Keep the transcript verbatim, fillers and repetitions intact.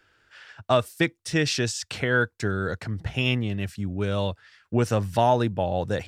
a fictitious character, a companion, if you will, with a volleyball that